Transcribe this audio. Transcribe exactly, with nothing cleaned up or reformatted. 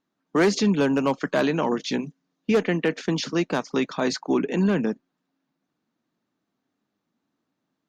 Raised in London of Italian origin, he attended Finchley Catholic High School in London.